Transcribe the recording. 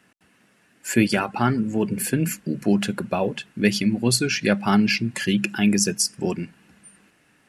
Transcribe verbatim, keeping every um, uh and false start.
Für Japan wurden fünf U-Boote gebaut, welche im Russisch-Japanischen Krieg eingesetzt wurden.